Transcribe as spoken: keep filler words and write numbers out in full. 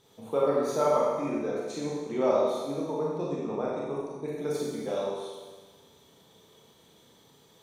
Fue realizada a partir de archivos privados y documentos diplomáticos desclasificados.